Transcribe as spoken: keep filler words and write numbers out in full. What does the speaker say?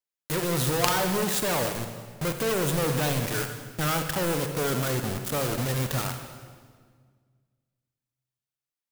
It was lively selling, but there was no danger, and I told the fair maiden so many times.